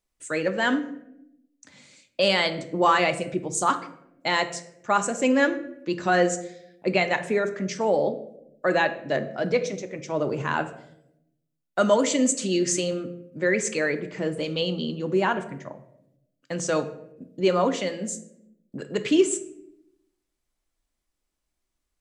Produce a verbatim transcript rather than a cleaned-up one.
afraid of them and why I think people suck at processing them, because again, that fear of control or that the addiction to control that we have, emotions to you seem very scary because they may mean you'll be out of control. And so the emotions, the piece